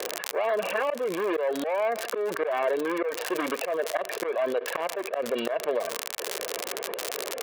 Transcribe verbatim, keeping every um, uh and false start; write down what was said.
Ron, how did you, a law school grad in New York City, become an expert on the topic of the Nephilim?